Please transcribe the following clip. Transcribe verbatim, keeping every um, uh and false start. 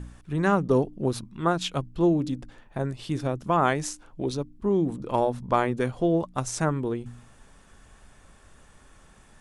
Rinaldo was much applauded, and his advice was approved of by the whole assembly.